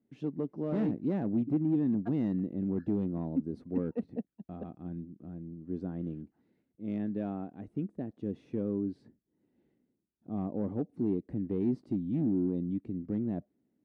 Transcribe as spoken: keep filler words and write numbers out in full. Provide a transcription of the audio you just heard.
should look like. Yeah, yeah, we didn't even win, and we're doing all of this work uh, on on resigning, and uh, I think that just shows, uh, or hopefully it conveys to you, and you can bring that